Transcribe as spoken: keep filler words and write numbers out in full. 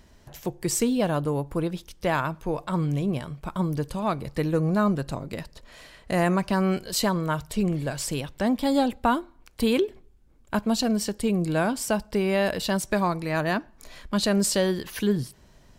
Att fokusera då på det viktiga, på andningen, på andetaget, det lugna andetaget. Man kan känna att tyngdlösheten kan hjälpa till. Att man känner sig tyngdlös, att det känns behagligare. Man känner sig flyt.